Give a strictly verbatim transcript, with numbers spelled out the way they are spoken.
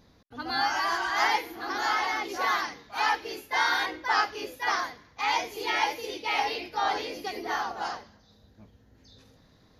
हमारा अर्ज, हमारा निशान, पाकिस्तान पाकिस्तान। एल सी आई सी कैडेट कॉलेज जिंदाबाद।